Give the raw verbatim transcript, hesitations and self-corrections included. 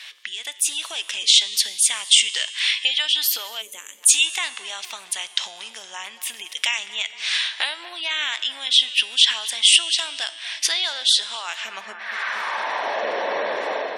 别的机会可以生存下去的，也就是所谓的鸡蛋不要放在同一个篮子里的概念。而木鸭因为是筑巢在树上的，所以有的时候啊，他们会